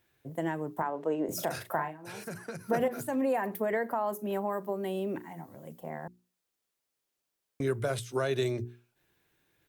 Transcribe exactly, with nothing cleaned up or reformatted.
then I would probably start to cry almost. But if somebody on Twitter calls me a horrible name, I don't really care. Your best writing